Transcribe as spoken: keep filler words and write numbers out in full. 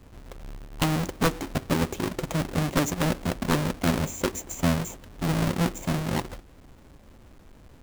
and with the ability to turn invisible at will in a sixth sense, eliminates some luck.